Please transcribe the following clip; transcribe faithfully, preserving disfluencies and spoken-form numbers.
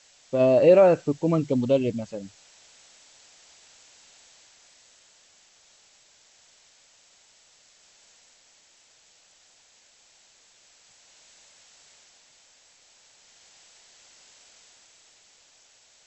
فايه رايك في كومان كمدرب مثلا؟